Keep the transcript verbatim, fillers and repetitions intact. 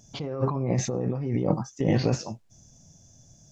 Quedo con eso de los idiomas, tienes razón.